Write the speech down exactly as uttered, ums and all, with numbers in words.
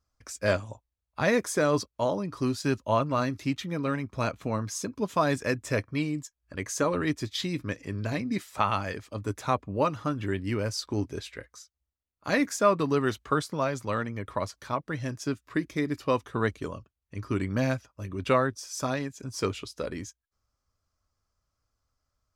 X L. I X L's all-inclusive online teaching and learning platform simplifies EdTech needs and accelerates achievement in ninety-five of the top one hundred U S school districts. I X L delivers personalized learning across a comprehensive pre-K through twelve curriculum, including math, language arts, science, and social studies,